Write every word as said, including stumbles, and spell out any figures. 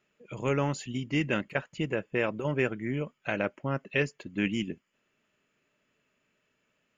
relance l'idée d'un quartier d'affaires d'envergure à la pointe est de l'île.